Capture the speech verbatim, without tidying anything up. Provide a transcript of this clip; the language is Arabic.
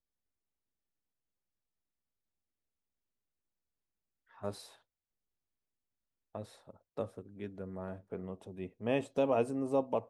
حصل. حصل، اتفق جدا معاك في النقطة دي. ماشي، طيب عايزين نظبط